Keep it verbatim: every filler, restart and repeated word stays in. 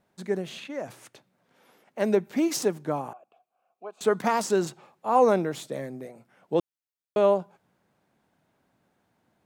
is going to shift. And the peace of God, which surpasses all understanding, will